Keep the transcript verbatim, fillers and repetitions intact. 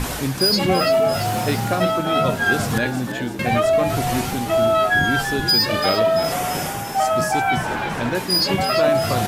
In terms of a company of this magnitude and its contribution to research and development, specifically, and that includes client funding,